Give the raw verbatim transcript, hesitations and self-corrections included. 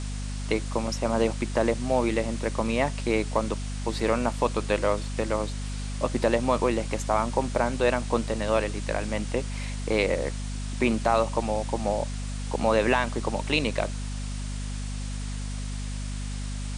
de cómo se llama de hospitales móviles, entre comillas, que cuando pusieron las fotos de los de los hospitales móviles que estaban comprando eran contenedores literalmente eh, pintados como como como de blanco y como clínica.